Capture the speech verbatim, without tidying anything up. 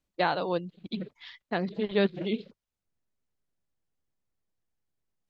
家的问题，想去就去。